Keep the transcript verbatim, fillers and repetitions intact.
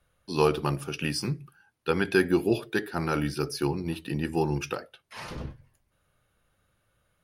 Sollte man verschließen, damit der Geruch der Kanalisation nicht in die Wohnung steigt.